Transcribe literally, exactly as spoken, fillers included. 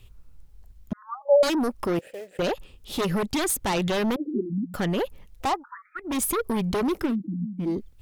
মায়ে মোক কৈছে যে শেহতীয়া স্পাইডাৰ-মেন ফিল্মখনে তাক বহুত বেছি উদ্যমী কৰি তুলিছিল।